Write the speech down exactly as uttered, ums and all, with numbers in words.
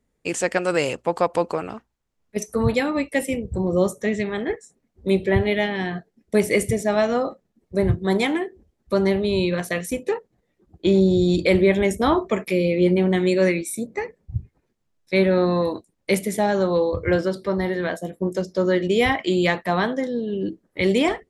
ir sacando de poco a poco, ¿no? Pues como ya me voy casi en como dos, tres semanas, mi plan era, pues este sábado, bueno, mañana poner mi bazarcito y el viernes no, porque viene un amigo de visita, pero este sábado los dos poner el bazar juntos todo el día y acabando el, el día